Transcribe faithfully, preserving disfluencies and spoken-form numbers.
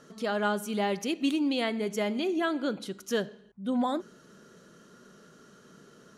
Ki arazilerde bilinmeyen nedenle yangın çıktı. Duman